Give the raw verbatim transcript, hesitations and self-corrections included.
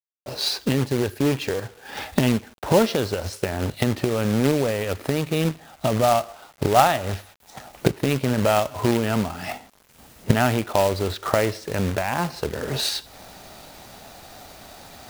us into the future and pushes us then into a new way of thinking about life, but thinking about who am I? Now he calls us Christ's ambassadors.